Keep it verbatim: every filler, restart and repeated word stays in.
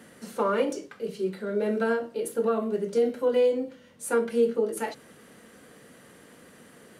Find, if you can remember, it's the one with the dimple in. Some people it's actually